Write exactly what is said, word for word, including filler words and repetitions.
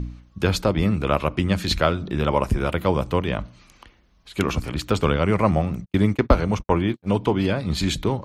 Ya está bien de la rapiña fiscal y de la voracidad recaudatoria. Es que los socialistas de Olegario Ramón quieren que paguemos por ir en autovía, insisto,